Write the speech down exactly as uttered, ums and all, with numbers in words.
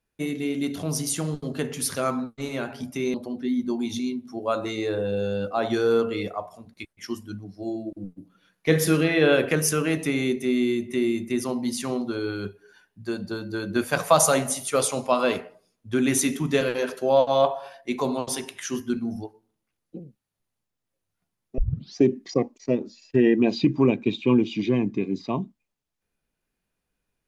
les, les, les transitions auxquelles tu serais amené à quitter ton pays d'origine pour aller euh, ailleurs et apprendre quelque chose de nouveau? Quelles seraient, euh, quelles seraient tes, tes, tes, tes ambitions de, de, de, de, de faire face à une situation pareille, de laisser tout derrière toi et commencer quelque chose de nouveau? C'est, ça, ça, c'est, merci pour la question, le sujet est intéressant.